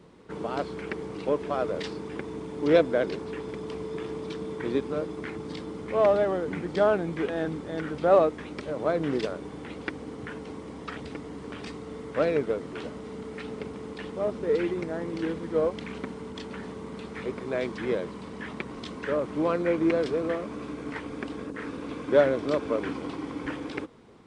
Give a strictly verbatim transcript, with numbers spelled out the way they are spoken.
Past forefathers, we have done it. Is it not? Well, they were begun and and, and developed. Yeah, why didn't begun? Why did it not begun? Well, say eighty, ninety years ago. eighty, ninety years. So two hundred years ago, there is no permission.